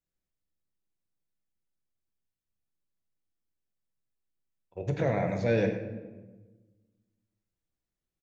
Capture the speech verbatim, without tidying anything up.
على فكره انا أنا زيك.